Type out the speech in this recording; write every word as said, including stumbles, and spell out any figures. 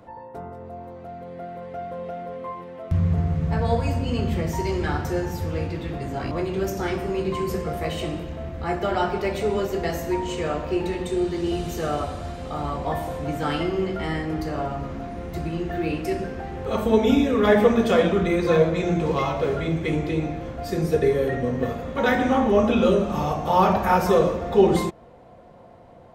I've always been interested in matters related to design. When it was time for me to choose a profession, I thought architecture was the best, which uh, catered to the needs uh, uh, of design and uh, to being creative. Uh, for me, right from the childhood days, I've been into art. I've been painting since the day I remember. But I did not want to learn uh, art as a course.